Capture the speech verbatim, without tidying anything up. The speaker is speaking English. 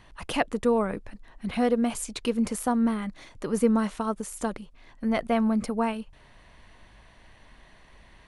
I kept the door open, and heard a message given to some man that was in my father's study, and that then went away.